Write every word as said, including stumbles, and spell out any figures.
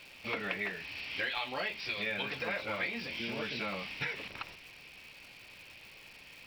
Look right here. There, I'm right, so yeah, look at that, so. Amazing. North south.